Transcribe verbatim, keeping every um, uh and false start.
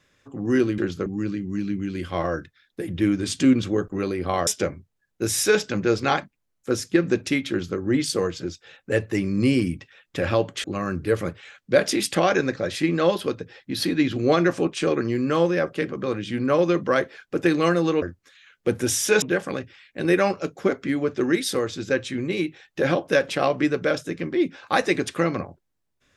really, they're really, really, really hard. They do. The students work really hard. The system, the system does not give the teachers the resources that they need to help learn differently. Betsy's taught in the class. She knows what the, you see these wonderful children. You know they have capabilities. You know they're bright, but they learn a little. But the system differently, and they don't equip you with the resources that you need to help that child be the best they can be. I think it's criminal.